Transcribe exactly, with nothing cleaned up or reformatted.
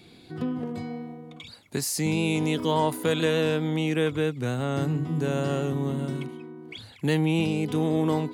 به سینی قافله میره به بندر، نمیدونم